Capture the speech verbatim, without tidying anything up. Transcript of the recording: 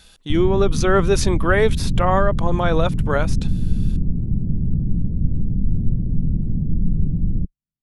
You will observe this engraved star upon my left breast.